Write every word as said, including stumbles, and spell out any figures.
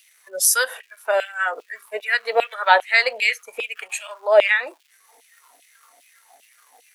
من الصفر. فالفيديوهات دي برضه هبعتها لك، جايز تفيدك ان شاء الله يعني.